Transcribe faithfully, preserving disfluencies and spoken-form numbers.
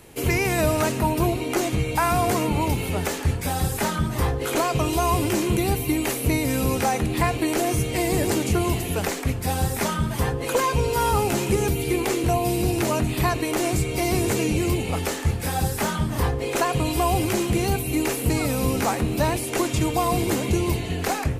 Feel like a room without a roof. Clap along if you feel like happiness is the truth. Because I'm happy. Clap along if you know what happiness is to you. Because I'm happy. Clap along if you feel like that's what you want to do.